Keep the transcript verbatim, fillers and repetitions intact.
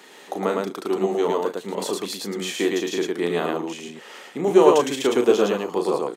dokumenty, które mówią o takim osobistym świecie cierpienia ludzi. I mówią oczywiście o wydarzeniach obozowych.